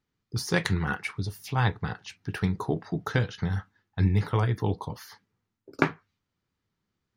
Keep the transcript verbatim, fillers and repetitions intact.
The second match was a flag match between Corporal Kirchner and Nikolai Volkov.